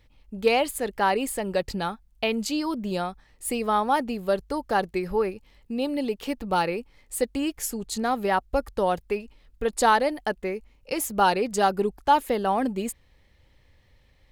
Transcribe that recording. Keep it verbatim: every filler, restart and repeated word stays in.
ਗ਼ੈਰ ਸਰਕਾਰੀ ਸੰਗਠਨਾਂ ਐੱਨਜੀਓ ਦੀਆਂ ਸੇਵਾਵਾਂ ਦੀ ਵਰਤੋਂ ਕਰਦੇ ਹੋਏ ਨਿਮਨਲਿਖਤ ਬਾਰੇ ਸਟੀਕ ਸੂਚਨਾ ਵਿਆਪਕ ਤੌਰ ਤੇ ਪ੍ਰਚਾਰਨ ਅਤੇ ਇਸ ਬਾਰੇ ਜਾਗਰੂਕਤਾ ਫੈਲਾਉਣ ਦੀ